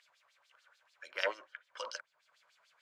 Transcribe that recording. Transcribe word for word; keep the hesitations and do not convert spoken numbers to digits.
Again, put